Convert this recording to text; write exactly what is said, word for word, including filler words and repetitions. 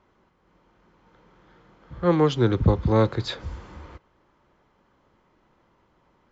а можно ли поплакать